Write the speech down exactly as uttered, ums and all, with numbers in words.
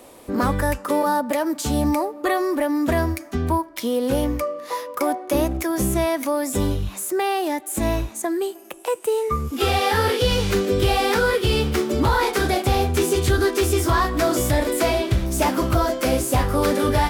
Mau ke Gua Brâmcimu, brâm brâm brâm, puchilim. Cu tetu se vozi, smeia se za mic etin. Georgi, Georgi, moje tu dete, ti si čudo, ti si zlatno srce. Sjaku kote, sjaku druga